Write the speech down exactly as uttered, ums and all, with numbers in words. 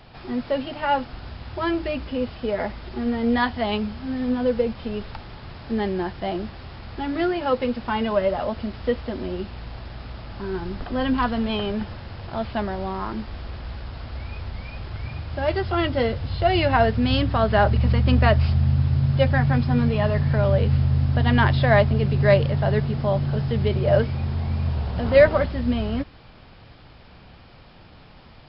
And so he'd have one big piece here, and then nothing, and then another big piece, and then nothing. And I'm really hoping to find a way that will consistently um, let him have a mane all summer long. So I just wanted to show you how his mane falls out, because I think that's different from some of the other curlies. But I'm not sure. I think it'd be great if other people posted videos of their horse's mane.